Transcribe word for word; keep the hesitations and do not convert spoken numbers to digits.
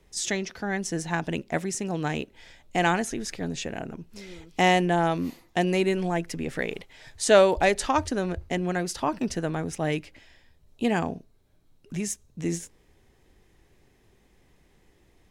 strange occurrences happening every single night. And honestly, it was scaring the shit out of them. Mm. And um, and they didn't like to be afraid. So I talked to them. And when I was talking to them, I was like, you know, these these